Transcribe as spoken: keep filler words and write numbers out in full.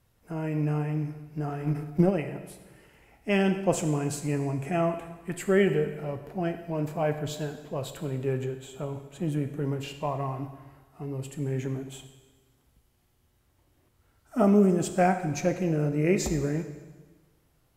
nine nine nine milliamps. And plus or minus, again, one count. It's rated at uh, zero point one five percent plus twenty digits, so seems to be pretty much spot on on those two measurements. Uh, moving this back and checking uh, the A C ring.